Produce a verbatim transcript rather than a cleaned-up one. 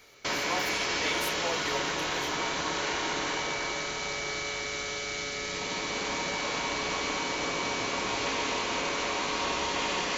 Fluffy baseball yogurt division.